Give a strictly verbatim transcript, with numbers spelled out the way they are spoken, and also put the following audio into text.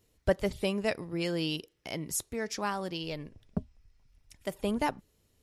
But the thing that really, and spirituality, and the thing that